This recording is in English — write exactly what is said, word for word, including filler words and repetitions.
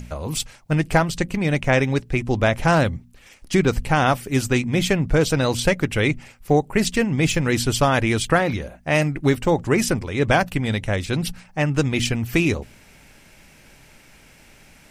themselves when it comes to communicating with people back home. Judith Calf is the Mission Personnel Secretary for Christian Missionary Society Australia, and we've talked recently about communications and the mission field.